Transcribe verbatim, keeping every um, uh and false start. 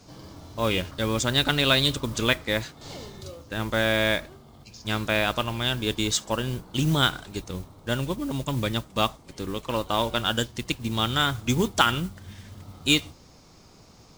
Oh ya, ya bahwasanya kan nilainya cukup jelek ya. Sampai nyampe apa namanya dia diskorin lima gitu. Dan gue menemukan banyak bug gitu. Lo kalau tahu kan ada titik di mana di hutan it